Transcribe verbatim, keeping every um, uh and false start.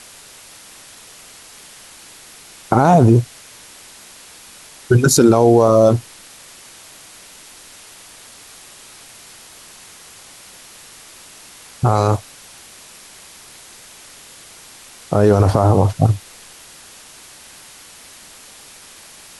عادي. الناس اللي هو آه. ايوه انا فاهم فاهم.